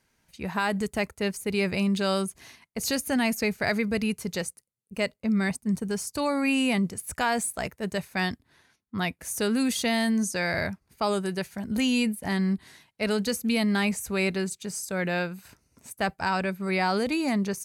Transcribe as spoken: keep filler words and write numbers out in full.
If you had Detective City of Angels, it's just a nice way for everybody to just get immersed into the story and discuss like the different like solutions or follow the different leads. And it'll just be a nice way to just sort of step out of reality and just